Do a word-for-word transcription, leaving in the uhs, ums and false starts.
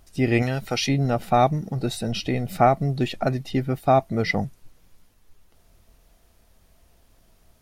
die Ringe verschiedener Farben und es entstehen Farben durch additive Farbmischung.